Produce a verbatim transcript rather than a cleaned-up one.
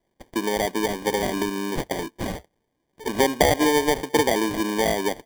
την ώρα του αδρεναλίνου στα ίσα. Δεν πάβει όμως να σου προκαλεί ζημιά για